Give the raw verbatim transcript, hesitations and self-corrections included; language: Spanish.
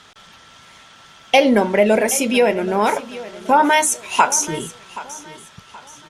El nombre lo recibió en honor Thomas Huxley.